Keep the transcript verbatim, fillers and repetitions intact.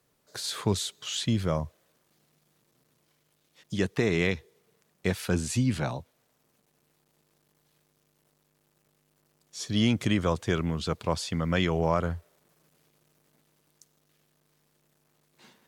que se fosse possível. E até é, é fazível. Seria incrível termos a próxima meia hora